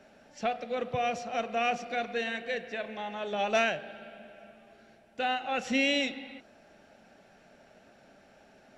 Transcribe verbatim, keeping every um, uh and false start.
सतगुर पास अरदास करते हैं कि चरना ना ला लै तां असीं